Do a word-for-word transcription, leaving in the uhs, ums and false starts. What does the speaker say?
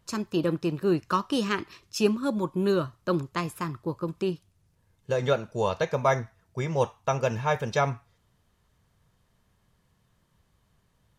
trăm tỷ đồng tiền gửi có kỳ hạn, chiếm hơn một nửa tổng tài sản của công ty. Lợi nhuận của Techcombank quý một tăng gần hai phần trăm.